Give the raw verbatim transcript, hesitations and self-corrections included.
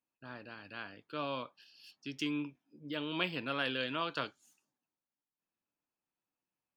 ได้ได้ได้ก็จริงๆยังไม่เห็นอะไรเลยนอกจาก